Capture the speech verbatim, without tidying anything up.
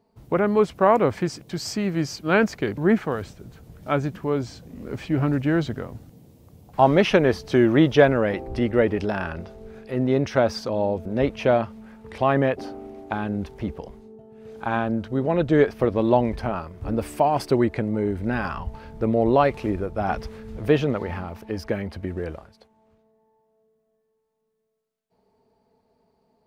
What I'm most proud of is to see this landscape reforested as it was a few hundred years ago. Our mission is to regenerate degraded land in the interests of nature, climate and people. And we want to do it for the long term, and the faster we can move now, the more likely that that vision that we have is going to be realized.